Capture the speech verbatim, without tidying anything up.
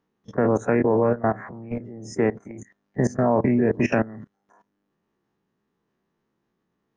اقتباس‌های بابا مفهومی جنسیتی اسم آبی بپوشانم.